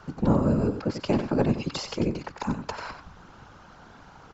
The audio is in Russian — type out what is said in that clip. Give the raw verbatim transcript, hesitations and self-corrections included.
новые выпуски орфографических диктантов